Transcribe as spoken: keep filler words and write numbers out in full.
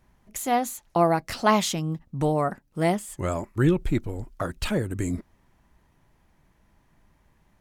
Excess or a clashing bore, Les? Well, real people are tired of being